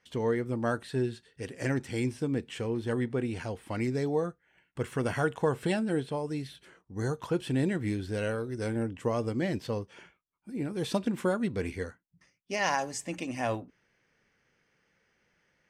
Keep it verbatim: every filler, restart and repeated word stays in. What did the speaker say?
story of the Marxes. It entertains them. It shows everybody how funny they were. But for the hardcore fan, there's all these rare clips and interviews that are, that are going to draw them in. So, you know, there's something for everybody here. Yeah, I was thinking how